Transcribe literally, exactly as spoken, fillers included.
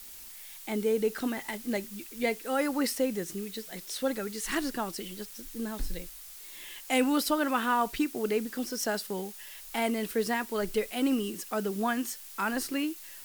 And they, they come at, at like, like, oh, I always say this, and we just, I swear to God, we just had this conversation just in the house today. And we was talking about how people, they become successful, and then, for example, like, their enemies are the ones, honestly,